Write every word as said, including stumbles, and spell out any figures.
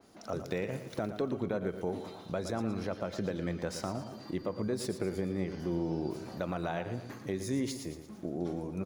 altera. Portanto, todo o cuidado é pouco. Baseamos-nos a partir da alimentação e para poder se prevenir do, da malária, existe o